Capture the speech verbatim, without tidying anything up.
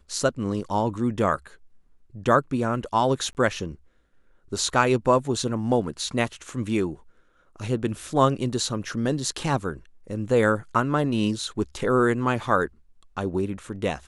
Suddenly all grew dark, dark beyond all expression. The sky above was in a moment snatched from view. I had been flung into some tremendous cavern, and there, on my knees, with terror in my heart, I waited for death.